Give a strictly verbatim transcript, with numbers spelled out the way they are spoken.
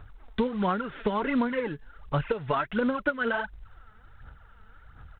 तो माणूस सॉरी म्हणेल असं वाटलं नव्हतं मला.